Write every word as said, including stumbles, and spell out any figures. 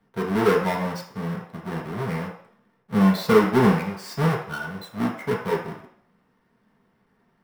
to lure Mars planet together here. In so doing, sometimes we trip over it.